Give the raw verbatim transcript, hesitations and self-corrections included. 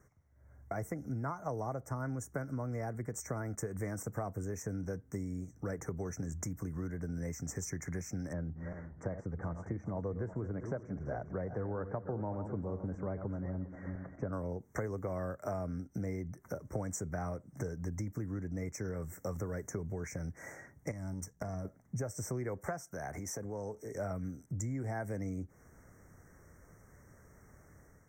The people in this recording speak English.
I think not a lot of time was spent among the advocates trying to advance the proposition that the right to abortion is deeply rooted in the nation's history, tradition, and text of the Constitution, although this was an exception to that, right? There were a couple of moments when both Miz Reichelman and General Prelogar um, made uh, points about the, the deeply rooted nature of, of the right to abortion. And uh, Justice Alito pressed that. He said, well, um, do you have any